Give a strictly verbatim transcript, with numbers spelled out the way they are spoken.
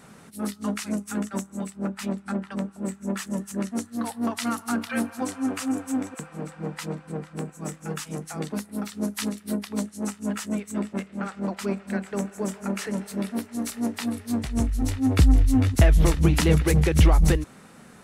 Every lyric a dropping.